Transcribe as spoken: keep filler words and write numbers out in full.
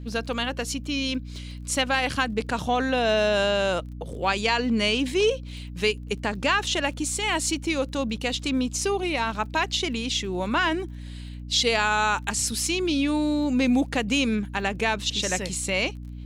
זאת אומרת, עשיתי צבע אחד בכחול רויאל נייבי, ואת הגב של הכיסא עשיתי אותו, ביקשתי מצורי, הרפ"ט שלי, שהוא אומן, שהסוסים יהיו ממוקדים על הגב של הכיסא.